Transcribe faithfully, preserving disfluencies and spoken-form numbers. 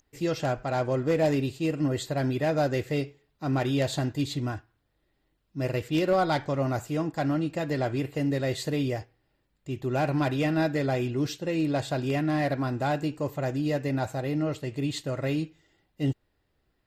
preciosa para volver a dirigir nuestra mirada de fe a María Santísima. Me refiero a la coronación canónica de la Virgen de la Estrella, titular mariana de la ilustre y la saliana Hermandad y Cofradía de Nazarenos de Cristo Rey, en